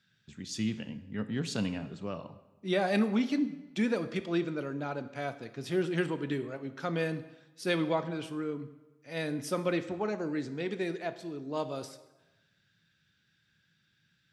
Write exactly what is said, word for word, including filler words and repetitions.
is receiving, you're you're sending out as well. Yeah, and we can do that with people even that are not empathic. Because here's here's what we do, right? We come in, say we walk into this room, and somebody, for whatever reason, maybe they absolutely love us,